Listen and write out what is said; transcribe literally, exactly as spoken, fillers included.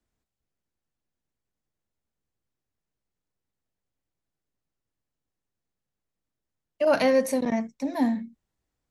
Yo, evet evet, değil mi?